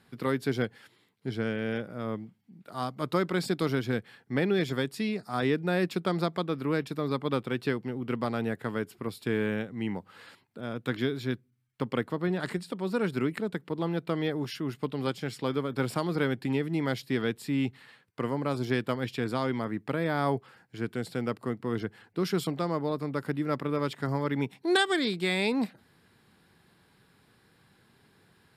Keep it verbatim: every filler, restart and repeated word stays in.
trojice, že Že, a, a to je presne to, že, že menuješ veci a jedna je, čo tam zapadá, druhé, čo tam zapadá, tretie je úplne udrbaná nejaká vec proste mimo. A, takže že to prekvapenie. A keď si to pozeráš druhýkrát, tak podľa mňa tam je, už, už potom začneš sledovať. Teda samozrejme, ty nevnímaš tie veci v prvom raze, že je tam ešte aj zaujímavý prejav, že ten stand-up komik povie, že došiel som tam a bola tam taká divná predavačka, hovorí mi, dobrý deň.